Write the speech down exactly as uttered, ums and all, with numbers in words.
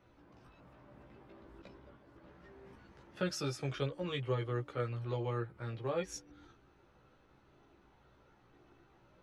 Thanks to this function, only driver can lower and rise.